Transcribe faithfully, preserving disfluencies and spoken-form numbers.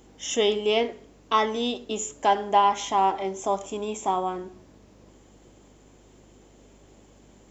Shui Lan Ali Iskandar Shah and Surtini Sarwan